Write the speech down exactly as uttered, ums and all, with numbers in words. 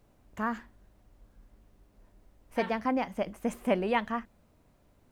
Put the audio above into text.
ค่ะเสร็จยังคะเนี่ยเสร็จเสร็จเสร็จหรือยังคะ